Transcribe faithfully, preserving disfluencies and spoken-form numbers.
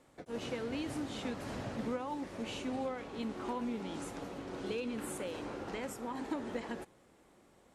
Socialism should grow for sure in communism, Lenin said. That's one of that.